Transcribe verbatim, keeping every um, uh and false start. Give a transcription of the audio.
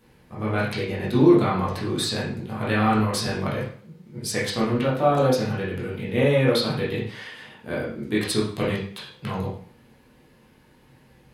Det var verkligen ett urgammalt hus. Sen hade anor, sen var det sextonhundratalet, sen hade det brunnit ner och så hade det byggts upp på nytt någon gång